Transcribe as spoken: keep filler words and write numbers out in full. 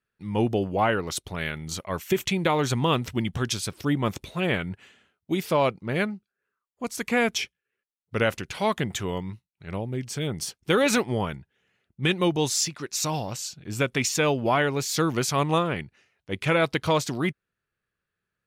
mobile wireless plans are fifteen dollars a month when you purchase a three-month plan, we thought, man, what's the catch? But after talking to them, it all made sense. There isn't one. Mint Mobile's secret sauce is that they sell wireless service online. They cut out the cost of retail.